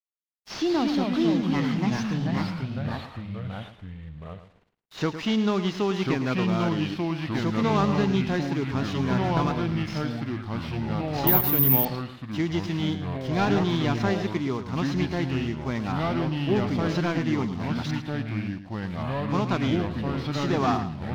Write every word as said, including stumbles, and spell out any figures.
市の職員が話しています。食品の偽装事件などがあり、食の安全に対する関心が高まっています。市役所にも休日に気軽に野菜作りを楽しみたいという声が多く寄せられるようになりました。この度、市では